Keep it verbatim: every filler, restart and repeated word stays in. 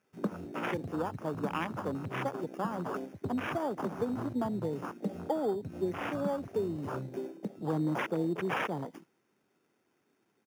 Simply upload your item, set your price, and sell to Vinted members, all with zero fees. When the stage is set,